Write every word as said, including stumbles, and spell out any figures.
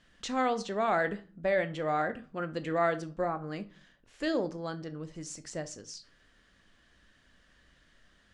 Charles Gerard, Baron Gerard, one of the Gerards of Bromley, filled London with his successes.